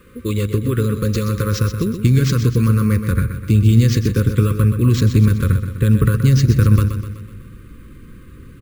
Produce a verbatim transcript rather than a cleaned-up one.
Punya tubuh dengan panjang antara satu hingga satu koma enam meter, tingginya sekitar delapan puluh sentimeter, dan beratnya sekitar empat